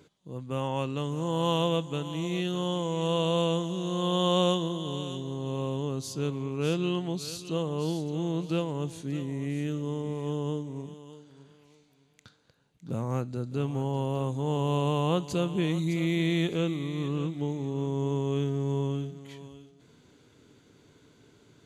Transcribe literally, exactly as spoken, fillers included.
وبعلها وبنيها وسر المستودع فيها بعدد ما أحاط به علمك